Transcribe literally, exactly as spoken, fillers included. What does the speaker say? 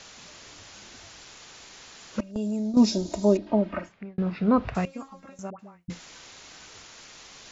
Мне не нужен твой образ, мне нужно твое образование.